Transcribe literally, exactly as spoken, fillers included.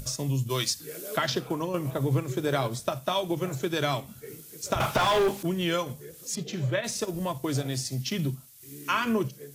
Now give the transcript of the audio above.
ação dos dois. Caixa Econômica, governo federal. Estatal, governo federal. Estatal, União. Se tivesse alguma coisa nesse sentido, a notícia